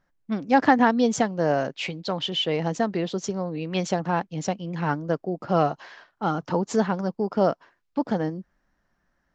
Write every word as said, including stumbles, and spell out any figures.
嗯，要看他面向的群众是谁，好像比如说金融鱼面向他，也像银行的顾客，呃，投资行的顾客，不可能